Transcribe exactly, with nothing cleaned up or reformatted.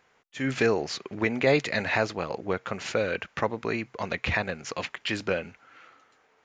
Two vills, Wingate and Haswell, were conferred, probably on the canons of Gisburn.